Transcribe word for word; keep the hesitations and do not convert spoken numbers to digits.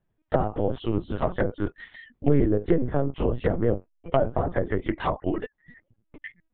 大多数是好像是为了健康着想，没有办法才会去跑步的。